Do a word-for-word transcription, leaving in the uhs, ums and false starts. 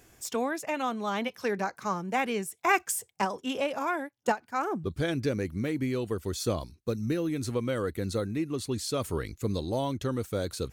Stores and online at Xlear dot com. That is X L E A R dot com. The pandemic may be over for some, but millions of Americans are needlessly suffering from the long-term effects of